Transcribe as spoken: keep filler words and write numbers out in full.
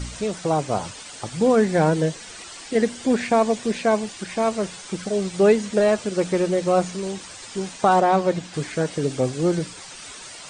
Eu falava, ah, acabou já, né? Ele puxava, puxava, puxava, puxou uns dois metros daquele negócio, não, não parava de puxar aquele bagulho.